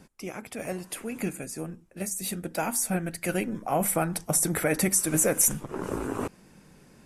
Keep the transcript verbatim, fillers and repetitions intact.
Die aktuelle Twinkle-Version lässt sich im Bedarfsfall mit geringem Aufwand aus dem Quelltext übersetzen.